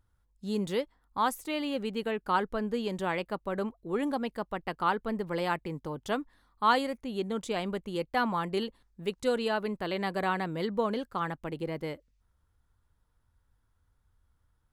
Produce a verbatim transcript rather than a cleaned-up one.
இன்று, ஆஸ்திரேலிய விதிகள் கால்பந்து என்று அழைக்கப்படும் ஒழுங்கமைக்கப்பட்ட கால்பந்து விளையாட்டின் தோற்றம் ஆயிரத்து எண்ணூற்றி ஐம்பத்தி எட்டாம் ஆண்டில் விக்டோரியாவின் தலைநகரான மெல்போர்னில் காணப்படுகிறது.